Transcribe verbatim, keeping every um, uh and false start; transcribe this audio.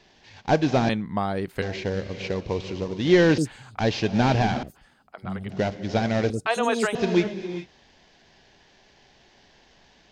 I've designed my fair share of show posters over the years. I should not have. I'm not a good graphic design artist. I know my strengths and weaknesses.